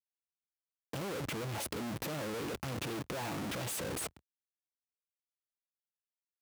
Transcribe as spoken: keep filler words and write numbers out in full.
They were dressed in bold, ugly brown dresses.